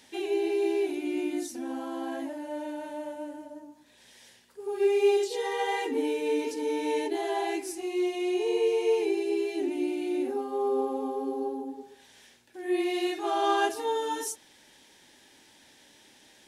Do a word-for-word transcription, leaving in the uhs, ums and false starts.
Israel, qui gemit in exilio, privatus